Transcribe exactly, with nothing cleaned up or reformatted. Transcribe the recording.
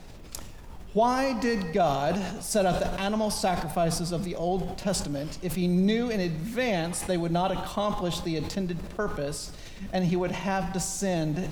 Why did God set out the animal sacrifices of the Old Testament if he knew in advance they would not accomplish the intended purpose and he would have to send